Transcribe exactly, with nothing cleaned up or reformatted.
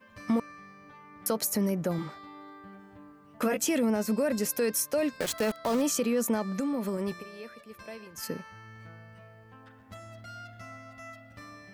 Мой собственный дом. Квартиры у нас в городе стоят столько, что я вполне серьезно обдумывала, не переехать ли в провинцию.